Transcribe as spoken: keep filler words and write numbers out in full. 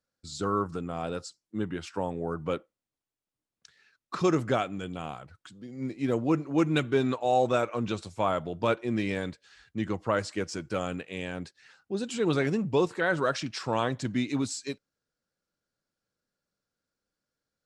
deserve the nod. That's maybe a strong word, but could have gotten the nod. You know, wouldn't wouldn't have been all that unjustifiable. But in the end, Nico Price gets it done. And what was interesting was like I think both guys were actually trying to be. It was it.